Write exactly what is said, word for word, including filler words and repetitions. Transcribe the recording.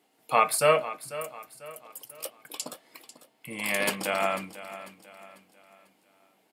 pops up, pops up, pops up, pops up, and um, um, um,